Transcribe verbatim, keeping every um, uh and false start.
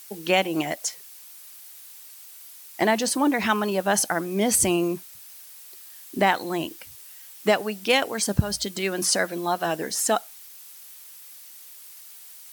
getting it. And I just wonder how many of us are missing that link, that we get we're supposed to do and serve and love others. So